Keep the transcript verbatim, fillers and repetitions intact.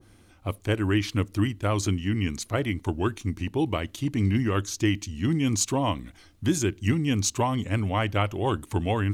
A federation of three thousand unions fighting for working people by keeping New York State union strong. Visit union strong N Y dot org for more information.